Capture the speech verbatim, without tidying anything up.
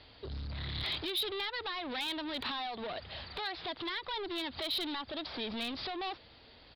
You should never buy randomly piled wood. First, that's not going to be an efficient method of seasoning, so most